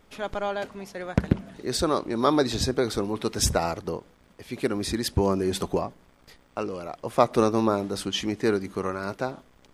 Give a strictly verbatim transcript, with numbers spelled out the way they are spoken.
C'è la parola al commissario Vaccalina. Io sono, mia mamma dice sempre che sono molto testardo e finché non mi si risponde io sto qua. Allora, ho fatto una domanda sul cimitero di Coronata